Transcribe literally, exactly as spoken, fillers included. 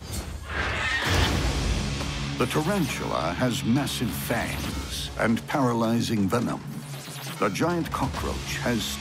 The tarantula has massive fangs and paralyzing venom. The giant cockroach has